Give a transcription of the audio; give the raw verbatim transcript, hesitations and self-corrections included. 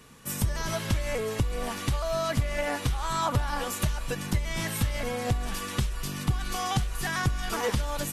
Oh yeah, alright. Don't stop the dancing. One more time. We're gonna